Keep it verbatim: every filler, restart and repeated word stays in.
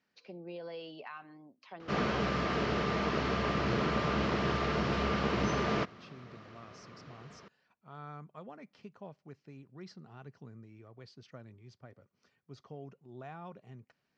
can really um, turn the achieved in the last six months. Um, I want to kick off with the recent article in the uh, West Australian newspaper. It was called Loud and